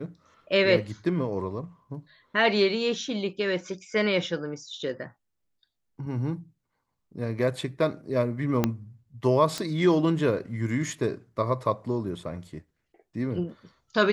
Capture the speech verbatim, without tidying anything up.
Ya Evet. gittin mi oralara? Hı Her yeri yeşillik. Evet, sekiz sene yaşadım İsviçre'de. hı. Hı. Yani gerçekten yani bilmiyorum, doğası iyi olunca yürüyüş de daha tatlı oluyor sanki. Değil mi? Tabii